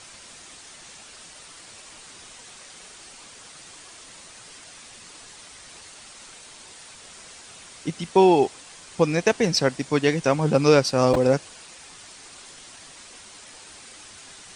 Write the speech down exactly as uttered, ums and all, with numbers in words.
Y tipo, ponete a pensar, tipo, ya que estamos hablando de asado, ¿verdad?